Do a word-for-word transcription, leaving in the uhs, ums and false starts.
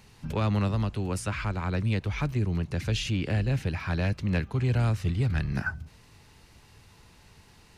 ومنظمة الصحة العالمية تحذر من تفشي آلاف الحالات من الكوليرا في اليمن.